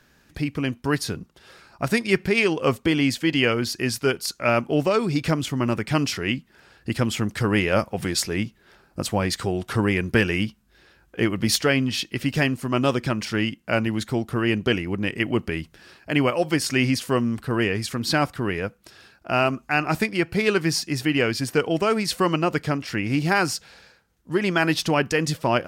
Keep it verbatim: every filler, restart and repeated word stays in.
people in Britain. I think the appeal of Billy's videos is that um, although he comes from another country, he comes from Korea, obviously, that's why he's called Korean Billy. It would be strange if he came from another country and he was called Korean Billy, wouldn't it? It would be. Anyway, obviously he's from Korea. He's from South Korea. Um, and I think the appeal of his, his videos is that although he's from another country, he has really managed to identify